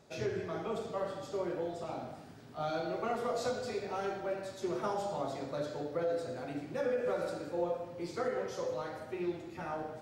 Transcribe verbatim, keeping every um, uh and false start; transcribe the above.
I'll share with you my most embarrassing story of all time. Um, when I was about seventeen, I went to a house party in a place called Bretherton, and if you've never been to Bretherton before, it's very much sort of like field cow